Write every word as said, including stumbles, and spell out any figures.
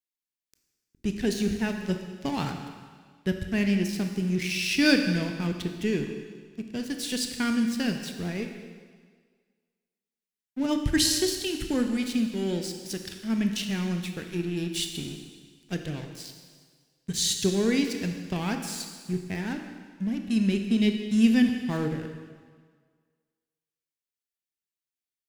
Because you have the thought that planning is something you should know how to do, because it's just common sense, right? Well, persisting toward reaching goals is a common challenge for A D H D adults. The stories and thoughts you have might be making it even harder.